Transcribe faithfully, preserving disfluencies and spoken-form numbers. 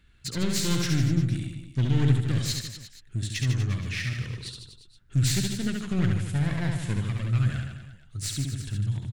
It's also True-Yugi, the Lord of Dusk, whose children are the shadows, who sitteth in a corner far off from Habanaya, and speaketh to none.